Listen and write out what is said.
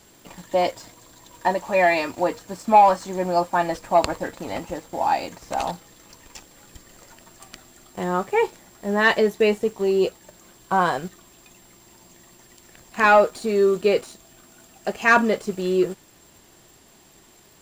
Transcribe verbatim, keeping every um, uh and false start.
to fit an aquarium, which the smallest you're going to be able to find is twelve or thirteen inches wide, so. Okay, and that is basically um, how to get a cabinet to be